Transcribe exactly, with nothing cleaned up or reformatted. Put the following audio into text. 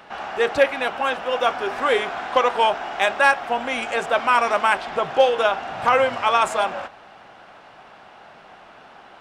They've taken their points build up to three, Kotoko, and that for me is the man of the match, the boulder, Karim Alassane.